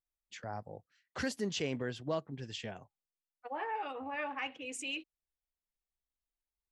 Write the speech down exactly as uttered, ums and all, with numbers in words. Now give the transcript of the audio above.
travel. Kristen Chambers, welcome to the show. Hello. Hello. Hi, Casey.